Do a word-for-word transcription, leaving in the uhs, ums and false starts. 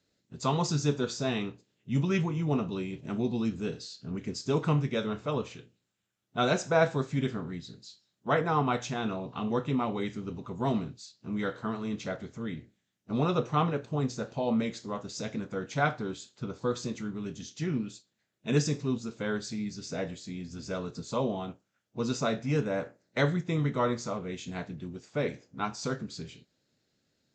It's almost as if they're saying, you believe what you want to believe, and we'll believe this, and we can still come together in fellowship. Now, that's bad for a few different reasons. Right now on my channel, I'm working my way through the book of Romans, and we are currently in chapter three. And one of the prominent points that Paul makes throughout the second and third chapters to the first century religious Jews, and this includes the Pharisees, the Sadducees, the Zealots, and so on, was this idea that everything regarding salvation had to do with faith, not circumcision.